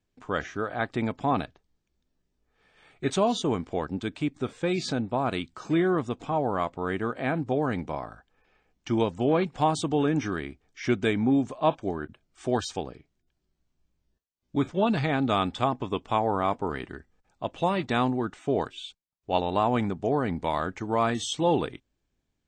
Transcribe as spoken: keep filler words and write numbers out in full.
pressure acting upon it. It's also important to keep the face and body clear of the power operator and boring bar to avoid possible injury should they move upward forcefully. With one hand on top of the power operator, apply downward force while allowing the boring bar to rise slowly.